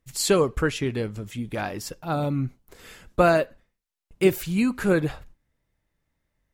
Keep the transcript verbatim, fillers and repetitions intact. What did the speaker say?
so appreciative of you guys. Um, but if you could